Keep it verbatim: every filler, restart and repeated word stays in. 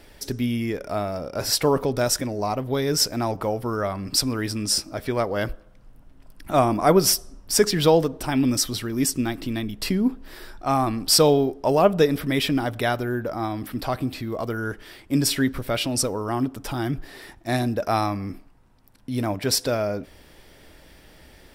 to be uh, a historical desk in a lot of ways, and I'll go over um, some of the reasons I feel that way. Um, I was six years old at the time when this was released in nineteen ninety-two. Um, so a lot of the information I've gathered um, from talking to other industry professionals that were around at the time, and, um, you know, just... Uh,